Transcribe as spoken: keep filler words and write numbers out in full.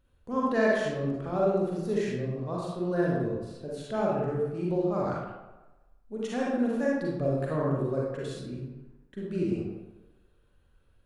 Prompt action on the part of the physician in the hospital ambulance had started her feeble heart, which had been affected by the current of electricity, to beating.